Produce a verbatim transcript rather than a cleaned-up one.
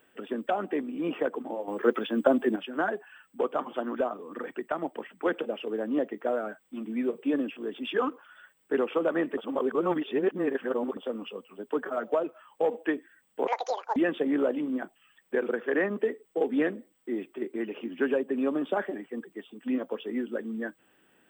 representante, mi hija como representante nacional, votamos anulado. Respetamos, por supuesto, la soberanía que cada individuo tiene en su decisión, pero solamente somos económicos y de vamos a hacer nosotros. Después cada cual opte por bien seguir la línea del referente o bien este, elegir. Yo ya he tenido mensajes de gente que se inclina por seguir la línea